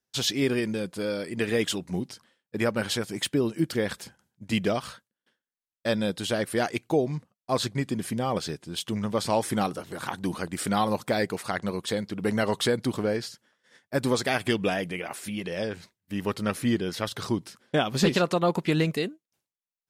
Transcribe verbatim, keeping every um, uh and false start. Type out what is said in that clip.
eens eerder in, het, uh, in de reeks ontmoet. En die had mij gezegd, ik speel in Utrecht die dag. En uh, toen zei ik van ja, ik kom als ik niet in de finale zit. Dus toen was de halve finale. Dacht ik, wat ga ik doen? Ga ik die finale nog kijken of ga ik naar Roxanne toe? Toen ben ik naar Roxanne toe geweest. En toen was ik eigenlijk heel blij. Ik denk, nou vierde hè. Wie wordt er nou vierde? Dat is hartstikke goed. Ja, maar zet je dat dan ook op je LinkedIn?